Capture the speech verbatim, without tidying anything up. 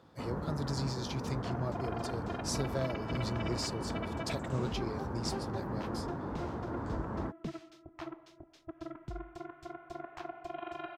What kinds of diseases do you think you might be able to surveil using this sort of technology and these sorts of networks?